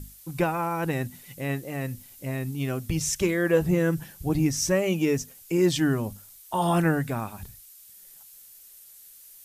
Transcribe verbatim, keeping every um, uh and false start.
God and and and and you know be scared of him. What he is saying is, Israel, honor God.